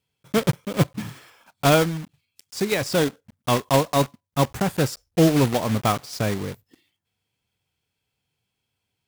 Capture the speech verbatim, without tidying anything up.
um, so yeah, so I'll, I'll I'll I'll preface all of what I'm about to say with